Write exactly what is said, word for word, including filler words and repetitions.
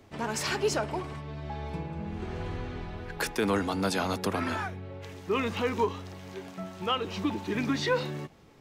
나랑 사귀자고? 그때 널 만나지 않았더라면 너는 살고 나는 죽어도 되는 것이야?